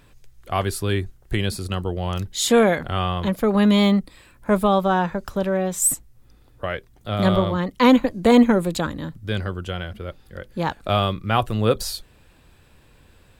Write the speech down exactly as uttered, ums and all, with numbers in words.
obviously, penis is number one. Sure. Um, and for women, her vulva, her clitoris. Right. Um, number one. And her, then her vagina. Then her vagina after that. Right. Yeah. Um, mouth and lips.